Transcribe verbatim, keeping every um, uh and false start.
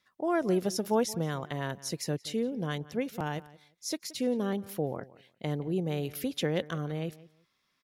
Or leave us a voicemail at six oh two, nine three five, six two nine four, and we may feature it on a